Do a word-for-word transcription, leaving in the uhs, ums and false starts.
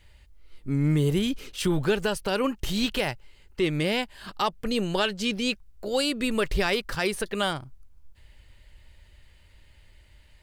मेरी शूगर दा स्तर हून ठीक ऐ ते में अपनी मर्जी दी कोई बी मठेआई खाई सकनां।